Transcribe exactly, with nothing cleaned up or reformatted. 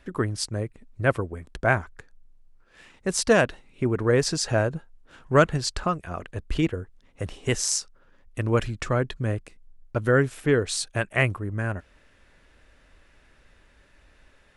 The green snake never winked back. Instead, he would raise his head, run his tongue out at Peter, and hiss in what he tried to make a very fierce and angry manner.